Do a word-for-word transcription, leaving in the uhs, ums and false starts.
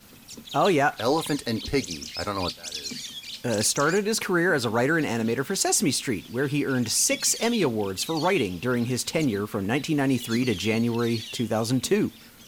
Oh, yeah. Elephant and Piggy. I don't know what that is. Uh, started his career as a writer and animator for Sesame Street, where he earned six Emmy Awards for writing during his tenure from nineteen ninety-three to January two thousand two.